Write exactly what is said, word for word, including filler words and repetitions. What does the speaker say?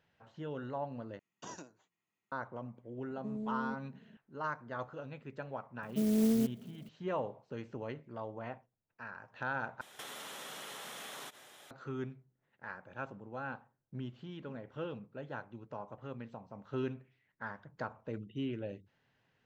เที่ยวล่องมาเลย ภาคลำพูน อืลำปาม ง ลากยาว คือเอาง่าย คือจังหวัดไหน มีที่เที่ยวสวย ๆ เราแวะ อ่า ถ้า คืน อ่า แต่ถ้าสมมุติว่ามีที่ตรงไหนเพิ่ม แล้วอยากอยู่ต่อก็เพิ่มเป็น สองสาม คืน อ่า ก็จัดเต็มที่เลย